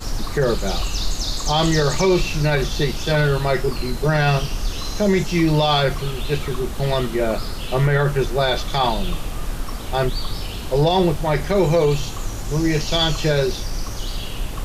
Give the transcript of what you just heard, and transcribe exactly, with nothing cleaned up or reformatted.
you care about. I'm your host, United States Senator Michael D. Brown, coming to you live from the District of Columbia, America's last colony. I'm along with my co-host, Maria Sanchez,